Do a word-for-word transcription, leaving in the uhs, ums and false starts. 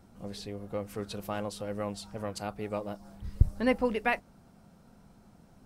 Obviously, we're going through to the final, so everyone's everyone's happy about that. And they pulled it back.